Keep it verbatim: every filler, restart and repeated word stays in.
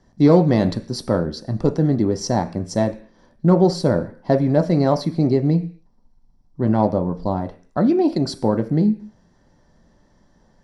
The old man took the spurs and put them into his sack and said, "Noble sir, have you nothing else you can give me?" Rinaldo replied, "Are you making sport of me?"